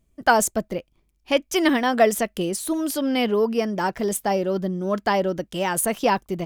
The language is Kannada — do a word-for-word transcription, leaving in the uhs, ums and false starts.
ಆಸ್ಪತ್ರೆ ಹೆಚ್ಚಿನ್ ಹಣ ಗಳ್ಸಕ್ಕೆ ಸುಮ್ಸುಮ್ನೆ ರೋಗಿಯನ್ ದಾಖಲಿಸ್ತಾ ಇರೋದನ್ ನೋಡ್ತಾ ಇರೋದಕ್ಕೆ ಅಸಹ್ಯ ಆಗ್ತಿದೆ.